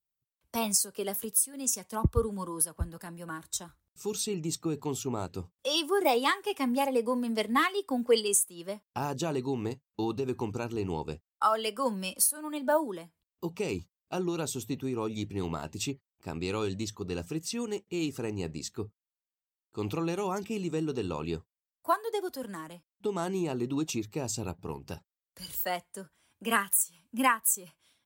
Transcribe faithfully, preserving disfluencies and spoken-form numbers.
Penso che la frizione sia troppo rumorosa quando cambio marcia. Forse il disco è consumato. E vorrei anche cambiare le gomme invernali con quelle estive. Ha già le gomme o deve comprarle nuove? Ho le gomme, sono nel baule. Ok, allora sostituirò gli pneumatici, cambierò il disco della frizione e i freni a disco. Controllerò anche il livello dell'olio. Quando devo tornare? Domani alle due circa sarà pronta. Perfetto, grazie, grazie.